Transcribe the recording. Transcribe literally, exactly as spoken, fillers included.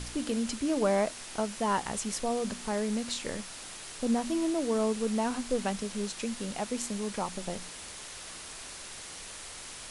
beginning to be aware of that as he swallowed the fiery mixture, but nothing in the world would now have prevented his drinking every single drop of it.